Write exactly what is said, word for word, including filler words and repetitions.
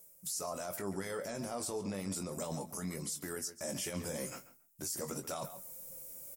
Sought after, rare, and household names in the realm of premium spirits and champagne. Discover the top